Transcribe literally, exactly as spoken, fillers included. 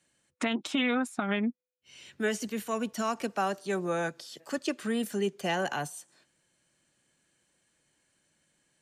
Thank you, Sorin. Mercy, before we talk about your work, could you briefly tell us